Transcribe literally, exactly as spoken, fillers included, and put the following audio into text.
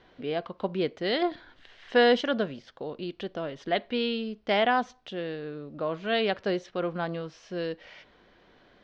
jako kobiety w środowisku i czy to jest lepiej teraz, czy gorzej, jak to jest w porównaniu z